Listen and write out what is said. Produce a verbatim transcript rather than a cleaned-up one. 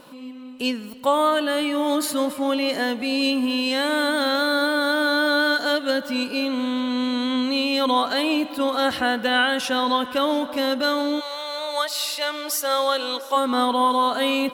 إذ قال يوسف لأبيه يا أبت إني رأيت أحد عشر كوكبا والشمس والقمر رأيت